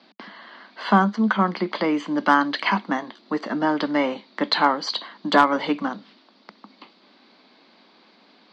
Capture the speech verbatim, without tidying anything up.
Fathom currently plays in the band Catmen with Imelda May, guitarist Daryl Higman.